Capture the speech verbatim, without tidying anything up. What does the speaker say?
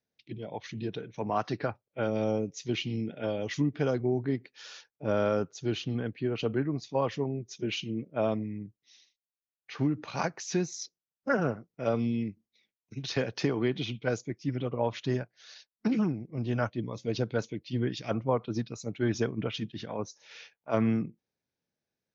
Ich bin ja auch studierter Informatiker, äh, zwischen äh, Schulpädagogik, äh, zwischen empirischer Bildungsforschung, zwischen ähm, Schulpraxis äh, ähm, und der theoretischen Perspektive da drauf stehe. Und je nachdem, aus welcher Perspektive ich antworte, sieht das natürlich sehr unterschiedlich aus. Ähm,